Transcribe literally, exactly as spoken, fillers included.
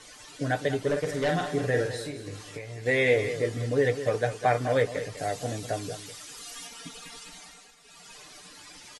una película que se llama Irreversible, que es de, del mismo director Gaspar Noé, que te estaba comentando.